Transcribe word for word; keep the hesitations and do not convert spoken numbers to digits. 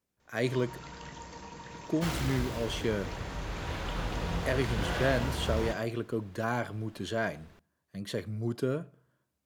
Eigenlijk continu als je ergens bent, zou je eigenlijk ook daar moeten zijn. En ik zeg moeten,